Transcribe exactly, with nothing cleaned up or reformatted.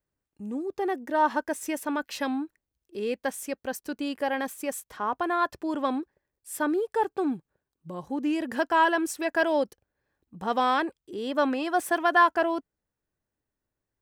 नूतनग्राहकस्य समक्षम् एतस्य प्रस्तुतीकरणस्य स्थापनात् पूर्वं समीकर्तुं बहुदीर्घकालं स्व्यकरोत्। भवान् एवमेव सर्वदा करोति।